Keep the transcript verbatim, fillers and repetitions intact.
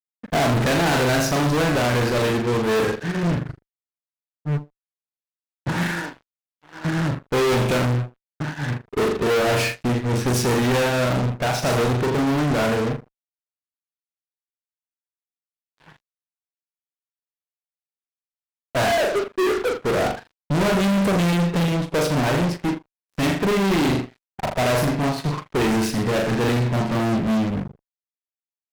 Ah, não quer nada, né? São os lendários ali de bobeira. Ou então, eu, eu acho que você seria um caçador de Pokémon lendário, né? É, no anime também tem uns personagens que sempre aparecem com uma surpresa, assim, de repente ele encontra um, um,